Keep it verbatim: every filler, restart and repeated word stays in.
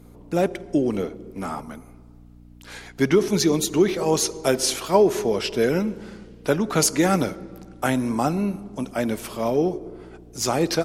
bleibt ohne Namen. Wir dürfen sie uns durchaus als Frau vorstellen, da Lukas gerne einen Mann und eine Frau Seite